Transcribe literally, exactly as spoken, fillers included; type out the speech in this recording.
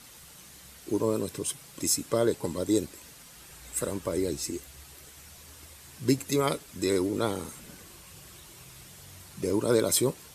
uno de nuestros principales combatientes, Fran Pais García, víctima de una, de una delación